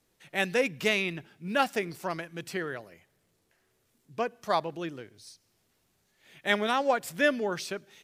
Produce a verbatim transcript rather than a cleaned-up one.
and they gain nothing from it materially, but probably lose. And when I watch them worship,